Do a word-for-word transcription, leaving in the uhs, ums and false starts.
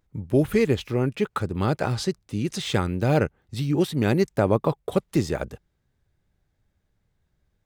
Buffet restaurant چہ خدمات آسہٕ تیژٕ شاندار ز یہ اوس میانہ توقع کھۄتہٕ تہ زیادٕ۔